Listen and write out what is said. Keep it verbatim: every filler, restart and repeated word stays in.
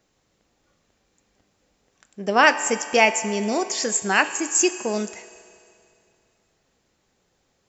двадцать пять минут шестнадцать секунд